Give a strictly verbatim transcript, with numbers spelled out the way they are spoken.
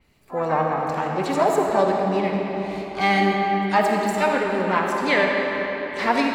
for a long, long time, which is also called a community. And as we discovered over the last year, having a